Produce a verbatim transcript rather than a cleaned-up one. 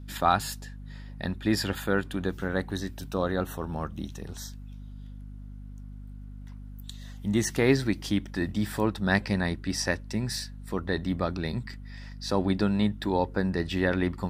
fast, and please refer to the prerequisite tutorial for more details. In this case, we keep the default M A C and I P settings for the debug link, so we don't need to open the grlib